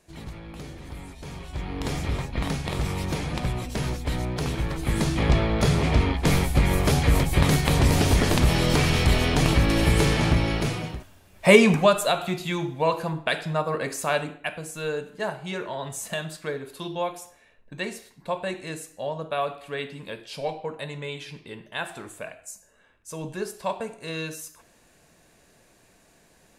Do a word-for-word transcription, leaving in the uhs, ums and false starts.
Hey, what's up YouTube? Welcome back to another exciting episode, yeah, here on Sam's Creative Toolbox. Today's topic is all about creating a chalkboard animation in After Effects. So this topic is